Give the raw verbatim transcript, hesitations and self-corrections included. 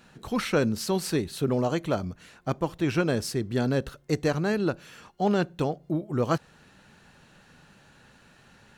Cruchen, censé, selon la réclame, apporter jeunesse et bien-être éternel en un temps où le racisme